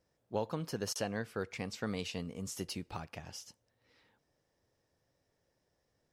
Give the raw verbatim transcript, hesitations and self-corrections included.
Welcome to the Center for Transformation Institute podcast.